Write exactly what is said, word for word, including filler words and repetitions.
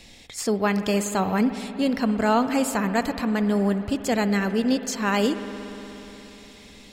สุวรรณเกษรยื่นคำร้องให้ศาลรัฐธรรมนูญพิจารณาวินิจฉัย